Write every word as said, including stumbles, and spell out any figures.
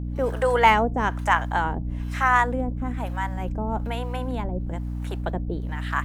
ดูดูแล้วจากจากค่าเลือดค่าไขมันอะไรก็ไม่ไม่มีอะไรผิดปกตินะคะ